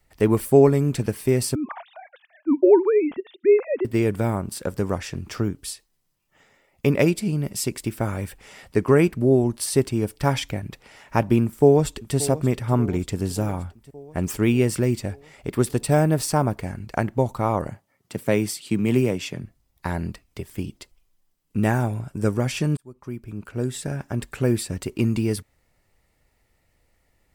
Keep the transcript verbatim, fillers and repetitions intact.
They were falling to the fearsome who always speared the advance of the Russian troops. In eighteen sixty-five, the great walled city of Tashkent had been forced to submit humbly to the Tsar, and three years later it was the turn of Samarkand and Bokhara to face humiliation and defeat. Now the Russians were creeping closer and closer to India's